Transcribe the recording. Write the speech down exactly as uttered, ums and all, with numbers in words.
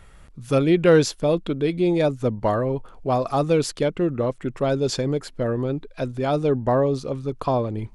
The leaders fell to digging at the burrow, while others scattered off to try the same experiment at the other burrows of the colony.